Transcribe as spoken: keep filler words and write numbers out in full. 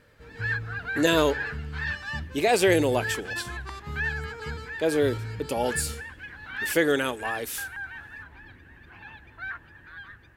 Now, you guys are intellectuals. You guys are adults. You're figuring out life.